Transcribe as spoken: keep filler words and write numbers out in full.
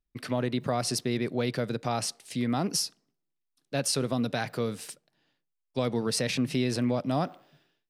commodity prices be a bit weak over the past few months. That's sort of on the back of global recession fears and whatnot.